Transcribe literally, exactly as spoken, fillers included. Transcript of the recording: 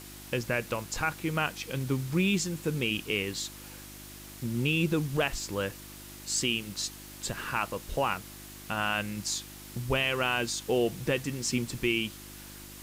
as their Dontaku match, and the reason for me is neither wrestler seemed to have a plan, and whereas, or there didn't seem to be